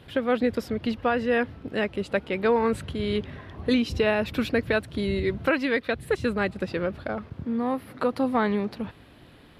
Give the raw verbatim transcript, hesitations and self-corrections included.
Przeważnie to są jakieś bazie, jakieś takie gałązki, liście, sztuczne kwiatki, prawdziwe kwiaty. Co się znajdzie, to się wepcha. No, w gotowaniu trochę.